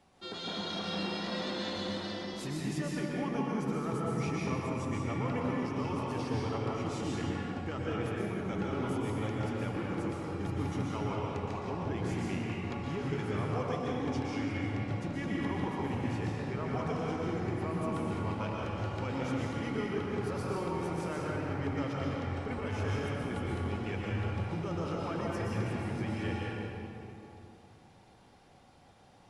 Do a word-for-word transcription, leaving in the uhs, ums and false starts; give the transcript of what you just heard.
В семидесятые годы быстро растущая французская экономика нуждалась в дешевой рабочей силе. Пятая республика открыла свои границы для выходцев из бывших колоний, потом для их семей. Ехали за работой, где лучше жили. Теперь Европа впереди всех, и работа даже крупным французам не хватает. Парижские пригороды, застроенные социальными этажами, превращаются в преступные гетто, куда даже полиция не рискует заезжать.